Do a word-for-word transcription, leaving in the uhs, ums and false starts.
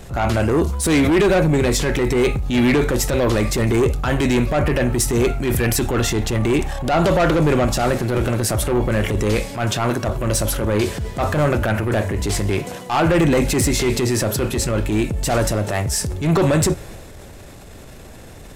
కారణాలు. సో ఈ వీడియో కనుక మీకు నచ్చినట్లయితే ఈ వీడియో ఖచ్చితంగా ఒక లైక్ చేయండి. అండ్ ఇది ఇంపార్టెంట్ అనిపిస్తే మీ ఫ్రెండ్స్ కి కూడా షేర్ చేయండి. దాంతో పాటుగా మీరు మన ఛానల్ కి ఇంతవరకు కనుక సబ్స్క్రైబ్ అయినట్లయితే మన ఛానల్ కి తప్పకుండా సబ్స్క్రైబ్ అయ్యి పక్కన ఉన్న గంట కూడా యాక్టివేట్ చేయండి. ఆల్రెడీ లైక్ చేసి షేర్ చేసి సబ్స్క్రైబ్ చేసిన వారికి చాలా చాలా థ్యాంక్స్. ఇంకో మంచి